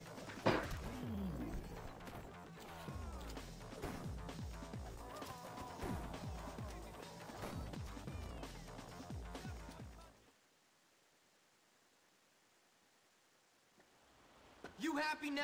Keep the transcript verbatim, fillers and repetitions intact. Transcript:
You happy now?